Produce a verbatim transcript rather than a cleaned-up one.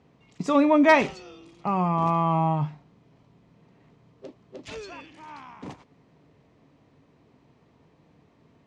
It's only one guy. Aww.